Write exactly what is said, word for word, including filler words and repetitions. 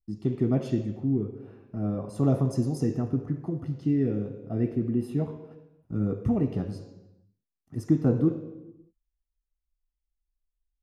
quelques matchs et du coup, heu heu, sur la fin de saison, ça a été un peu plus compliqué, heu, avec les blessures, heu, pour les Cavs. Est-ce que tu as d'autres